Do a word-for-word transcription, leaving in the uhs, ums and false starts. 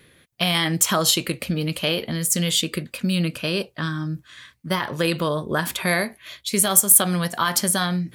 until she could communicate. And as soon as she could communicate, um, that label left her. She's also someone with autism.